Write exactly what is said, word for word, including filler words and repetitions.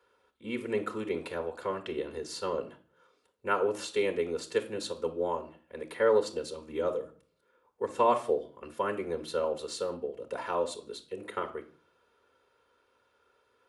even including Cavalcanti and his son, notwithstanding the stiffness of the one and the carelessness of the other, were thoughtful on finding themselves assembled at the house of this incomprehensible